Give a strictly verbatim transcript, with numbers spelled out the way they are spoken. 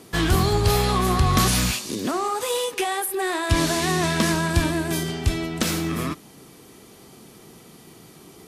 No digas nada.